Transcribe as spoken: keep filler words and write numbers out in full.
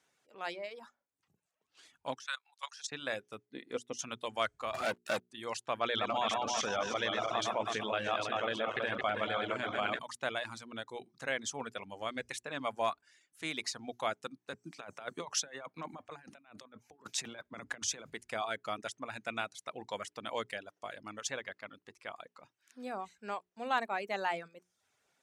lajeja. Onko se, onko se silleen, että jos tuossa nyt on vaikka, että, että juostaan välillä maastossa ja välillä asfaltilla ja välillä pidempään ja välillä lyhyempään, niin onko täällä ihan semmoinen kuin treenisuunnitelma vai miettikö enemmän vaan fiiliksen mukaan, että, että nyt lähdetään juokseen ja no mäpä lähden tänään tuonne Purtsille, mä en ole käynyt siellä pitkään aikaan, tästä mä lähden tänään tästä ulko-ovesta tuonne oikealle päin ja mä en ole sielläkään käynyt pitkään aikaa. Joo, no mulla ainakaan itsellä ei ole mit-